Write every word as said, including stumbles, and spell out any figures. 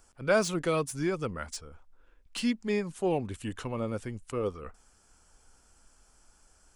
And as regards the other matter, keep me informed if you come on anything further.